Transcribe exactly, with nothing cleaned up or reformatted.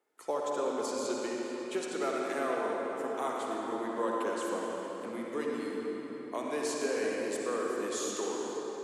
Clarksdale, Mississippi, just about an hour from Oxford where we broadcast from, and we bring you, on this day, his birth, his story.